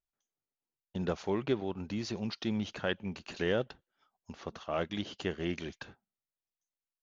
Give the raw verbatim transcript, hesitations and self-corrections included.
In der Folge wurden diese Unstimmigkeiten geklärt und vertraglich geregelt.